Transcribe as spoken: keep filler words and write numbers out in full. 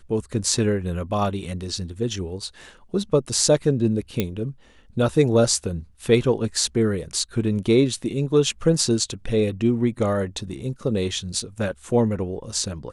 both considered in a body and as individuals, was but the second in the kingdom, nothing less than fatal experience could engage the English princes to pay a due regard to the inclinations of that formidable assembly.